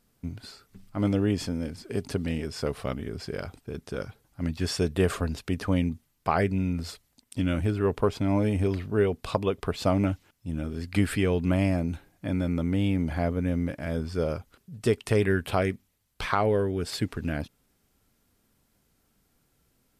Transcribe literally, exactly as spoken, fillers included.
I mean, the reason is, it to me is so funny is, yeah, that, uh, I mean, just the difference between Biden's, you know, his real personality, his real public persona, you know, this goofy old man, and then the meme having him as a dictator type power with supernatural.